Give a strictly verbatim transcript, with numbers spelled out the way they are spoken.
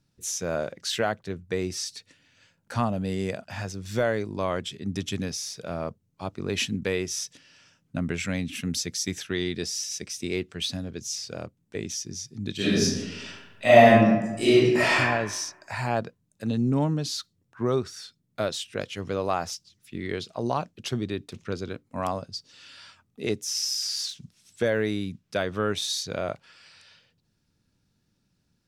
It's an extractive-based economy, has a very large indigenous uh, population base. Numbers range from sixty-three to sixty-eight percent of its uh, base is indigenous. And it has had an enormous growth uh, stretch over the last few years, a lot attributed to President Morales. It's very diverse. Uh,